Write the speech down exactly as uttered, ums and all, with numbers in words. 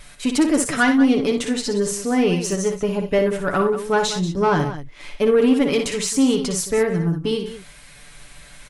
She took as kindly an interest in the slaves as if they had been of her own flesh and blood, and would even intercede to spare them of beef.